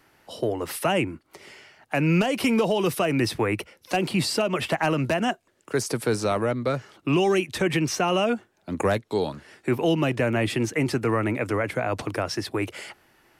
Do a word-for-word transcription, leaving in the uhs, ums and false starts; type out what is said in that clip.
Hall of Fame. And making the Hall of Fame this week, thank you so much to Alan Bennett, Christopher Zaremba, Laurie Turgeon-Salo, and Greg Gorn, who've all made donations into the running of the Retro Hour podcast this week.